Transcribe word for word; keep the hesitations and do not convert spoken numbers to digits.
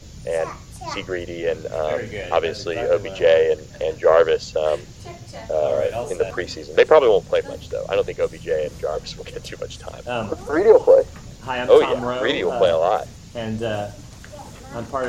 and C. Greedy and um, obviously O B J and, and Jarvis um, uh, in the preseason. They probably won't play much, though. I don't think O B J and Jarvis will get too much time. Um, Greedy will play. Hi, I'm oh, Tom yeah. Rowe. Greedy will uh, play a lot. And uh, I'm part of